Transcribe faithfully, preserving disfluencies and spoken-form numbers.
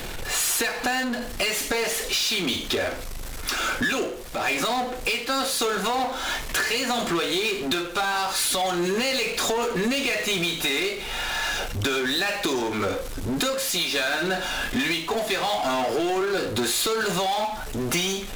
certaines espèces chimiques. L'eau, par exemple, est un solvant très employé de par son électronégativité de l'atome d'oxygène, lui conférant un rôle de solvant dit